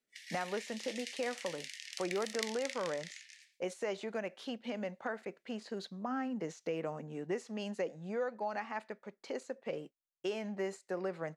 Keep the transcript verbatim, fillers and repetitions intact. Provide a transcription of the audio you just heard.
Now listen to me carefully. For your deliverance, it says you're going to keep him in perfect peace whose mind is stayed on you. This means that you're going to have to participate in this deliverance.